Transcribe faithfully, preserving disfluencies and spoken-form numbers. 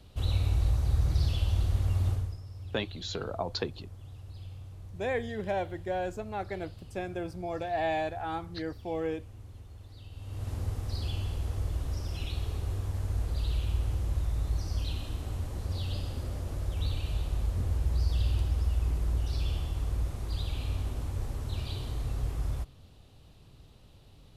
Thank you, sir. I'll take it. There you have it, guys. I'm not going to pretend there's more to add. I'm here for it.